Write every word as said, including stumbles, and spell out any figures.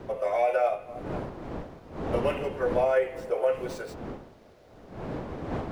wa ta'ala, the one who provides, the one who sustains.